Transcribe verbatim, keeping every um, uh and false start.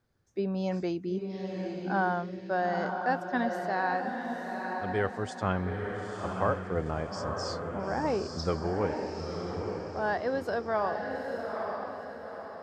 be me and baby, um, but that's kinda sad. That'd be our first time apart for a night since Right. the void. But it was overall